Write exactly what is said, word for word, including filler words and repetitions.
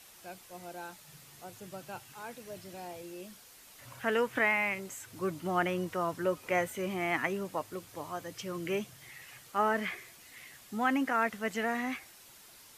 का कोहरा और सुबह का आठ बज रहा है ये। Hello friends, good morning. तो आप लोग कैसे हैं? आई होप आप लोग बहुत अच्छे होंगे। और मॉर्निंग का आठ बज रहा है